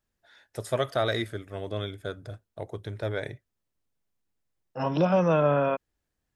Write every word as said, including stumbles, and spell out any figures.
انت اتفرجت على ايه في رمضان اللي فات ده، او كنت متابع ايه؟ والله انا